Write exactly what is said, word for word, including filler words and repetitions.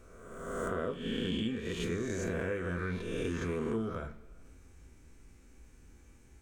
Reverend Adrian Lauber.